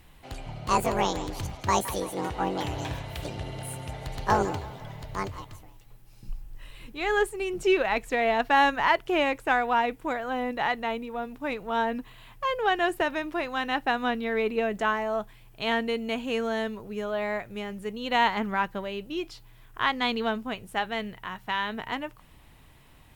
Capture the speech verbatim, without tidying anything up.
As arranged by seasonal or narrative themes. Only on X-Ray. You're listening to X-Ray F M at K X R Y Portland at ninety-one point one and one oh seven point one F M on your radio dial, and in Nehalem, Wheeler, Manzanita, and Rockaway Beach at ninety-one point seven F M. And of